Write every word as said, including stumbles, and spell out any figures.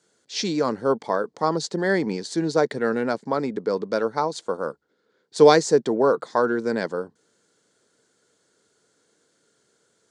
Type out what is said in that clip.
She, on her part, promised to marry me as soon as I could earn enough money to build a better house for her. So I set to work harder than ever.